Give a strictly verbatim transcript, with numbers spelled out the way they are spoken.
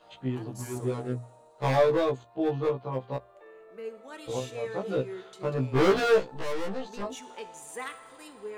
hiçbir yazılmıyor yani. Sahada futbolcular taraftan zaten de hani böyle davranırsan